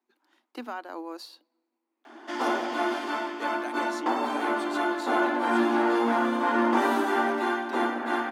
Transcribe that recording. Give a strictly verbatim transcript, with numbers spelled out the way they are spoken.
Det var der jo også. Jamen, der kan jeg sige, at jeg så sikkert sige, at det er